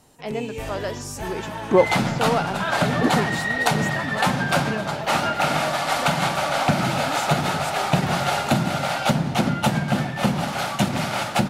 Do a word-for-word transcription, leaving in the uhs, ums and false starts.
And then the toilet sewage broke, so um,